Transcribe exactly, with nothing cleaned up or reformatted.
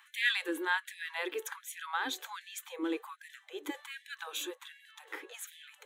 Htjeli da znate o energetskom siromaštvu, niste imali koga da pitate, pa došao je trenutak. Izvolite.